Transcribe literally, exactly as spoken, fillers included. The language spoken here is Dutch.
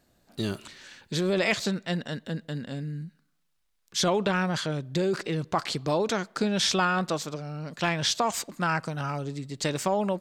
Ja. Dus we willen echt een, een, een, een, een zodanige deuk in een pakje boter kunnen slaan, dat we er een kleine staf op na kunnen houden die de telefoon